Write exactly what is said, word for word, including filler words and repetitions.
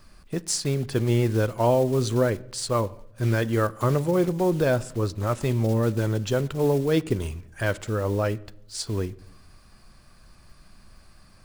It seemed to me that all was right so, and that your unavoidable death was nothing more than a gentle awakening after a light sleep.